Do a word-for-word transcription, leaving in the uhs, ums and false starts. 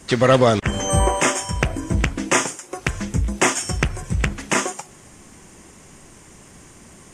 барабан.